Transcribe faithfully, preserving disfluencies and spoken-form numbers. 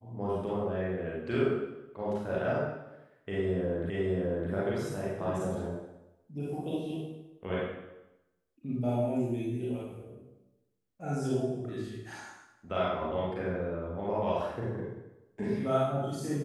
Moi, je donnerais euh, deux contre un et, euh, et euh, le vainqueur, ce serait Paris Saint-Germain. Ouais. D'accord, donc euh, on va voir.